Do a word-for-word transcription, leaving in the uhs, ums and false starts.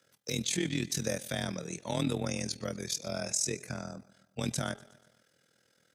in tribute to that family on the Wayans Brothers uh, sitcom one time.